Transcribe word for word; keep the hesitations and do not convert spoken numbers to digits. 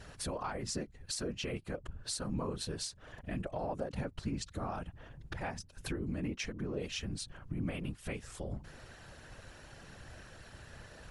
So Isaac, so Jacob, so Moses, and all that have pleased God, passed through many tribulations, remaining faithful.